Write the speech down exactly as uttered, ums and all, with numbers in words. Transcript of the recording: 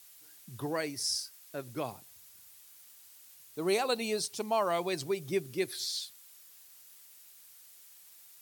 grace of God. The reality is tomorrow, as we give gifts,